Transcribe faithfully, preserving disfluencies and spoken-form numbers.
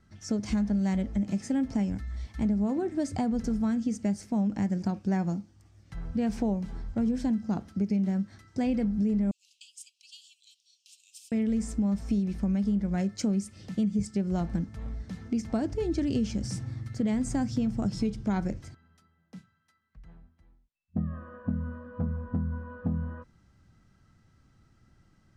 Southampton landed an excellent player, and the forward was able to find his best form at the top level. Therefore, Rodgers and Klopp between them played a blinder fairly small fee before making the right choice in his development, despite the injury issues, to then sell him for a huge profit.